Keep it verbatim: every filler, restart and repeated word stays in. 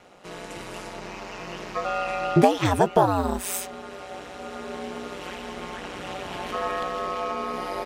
They have a bath.